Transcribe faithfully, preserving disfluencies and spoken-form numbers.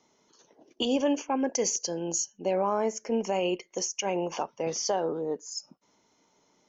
Even from a distance their eyes conveyed the strength of their souls.